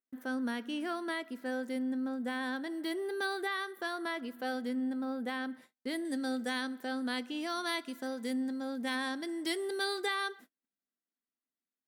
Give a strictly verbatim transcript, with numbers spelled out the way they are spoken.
Fell Maggie, oh Maggie fell in the mill dam, and in the mill dam fell Maggie fell in the mill dam. In the mill dam fell Maggie, oh Maggie fell in the mill dam, and in the mill dam